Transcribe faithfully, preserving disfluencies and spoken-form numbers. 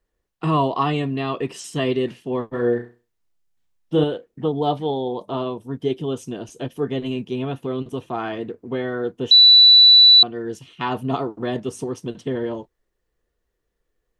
Oh, I am now excited for the the level of ridiculousness if we're getting a Game of Thronesified where the showrunners have not read the source material.